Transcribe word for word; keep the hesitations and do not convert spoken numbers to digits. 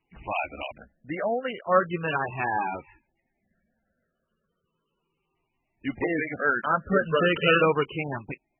five at Auburn. The only argument I have. You put Big Hurt. I'm putting Big Hurt over Cam.